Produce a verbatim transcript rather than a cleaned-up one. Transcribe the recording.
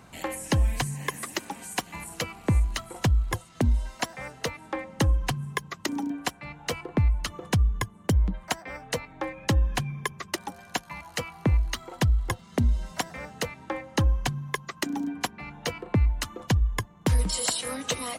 Purchase your track